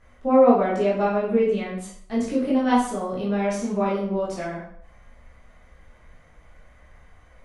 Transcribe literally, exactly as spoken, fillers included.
Pour over the above ingredients and cook in a vessel immersed in boiling water.